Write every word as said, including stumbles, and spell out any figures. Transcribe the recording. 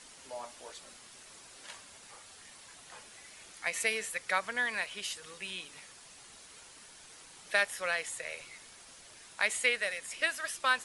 law enforcement. I say he's the governor and that he should lead. That's what I say. I say that it's his responsibility